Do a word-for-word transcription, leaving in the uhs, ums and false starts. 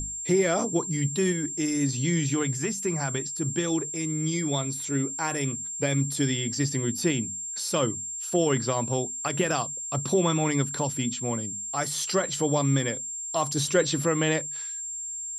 Here, what you do is use your existing habits to build in new ones through adding them to the existing routine. So, for example, I get up, I pour my morning of coffee each morning. I stretch for one minute. After stretching for a minute,